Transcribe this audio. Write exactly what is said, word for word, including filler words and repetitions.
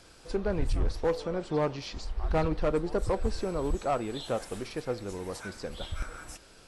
ცემდა ნიჭიერ სპორტსმენებს ვარჯიშის განვითარების და პროფესიონალური კარიერის დაწყების შესაძლებლობას მისცემდა.